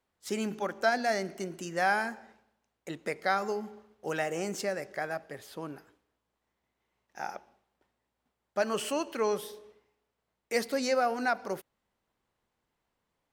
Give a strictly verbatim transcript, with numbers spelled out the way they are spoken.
sin importar la identidad, el pecado o la herencia de cada persona. Uh, para nosotros, esto lleva a una profundidad.